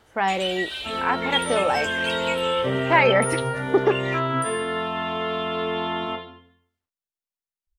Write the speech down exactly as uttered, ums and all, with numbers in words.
Friday, I kind of feel like tired.